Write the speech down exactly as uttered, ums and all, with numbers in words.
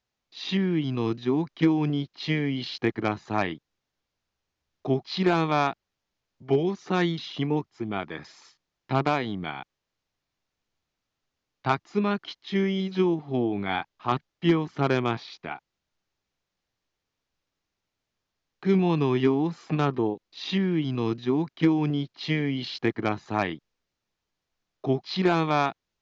周囲の状況に注意してください。こちらは防災下妻です。ただいま、竜巻注意情報が発表されました。雲の様子など周囲の状況に注意してください。こちらは